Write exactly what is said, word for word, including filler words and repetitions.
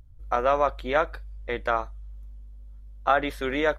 adabakiak eta hari zuriak